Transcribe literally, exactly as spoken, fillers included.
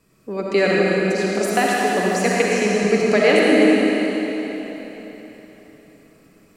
Во-первых, это же простая штука, мы все хотим быть полезными.